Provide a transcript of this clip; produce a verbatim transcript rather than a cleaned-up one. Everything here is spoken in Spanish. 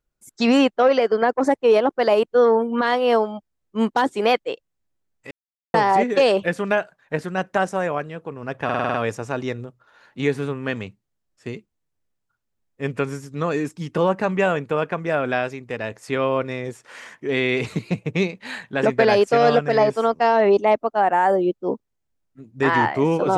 Skibidi Toilet, una cosa que veían los peladitos, un man en un, un pancinete. Oh, sí, e- ¿Qué? es una, es una taza de baño con una cabeza saliendo y eso es un meme, ¿sí? Entonces, no, es, y todo ha cambiado, en todo ha cambiado, las interacciones, eh, las Los peladitos, los peladitos interacciones no acaban de vivir la época dorada de YouTube. de Ah, YouTube, eso o no.